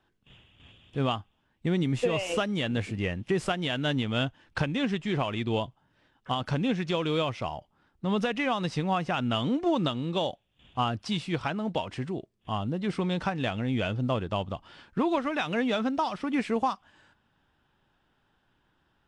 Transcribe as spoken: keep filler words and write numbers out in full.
对吧？因为你们需要三年的时间，这三年呢，你们肯定是聚少离多，啊，肯定是交流要少。那么在这样的情况下，能不能够啊继续还能保持住啊？那就说明看两个人缘分到底到不到。如果说两个人缘分到，说句实话，